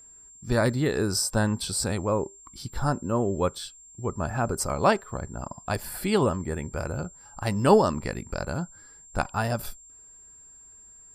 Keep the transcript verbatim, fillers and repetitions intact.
The idea is then to say, well, he can't know what, what my habits are like right now. I feel I'm getting better. I know I'm getting better. That I have